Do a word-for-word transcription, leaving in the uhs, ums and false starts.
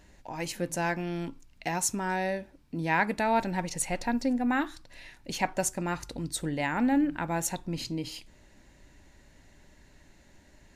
Oh, ich würde sagen, erstmal ein Jahr gedauert, dann habe ich das Headhunting gemacht. Ich habe das gemacht, um zu lernen, aber es hat mich nicht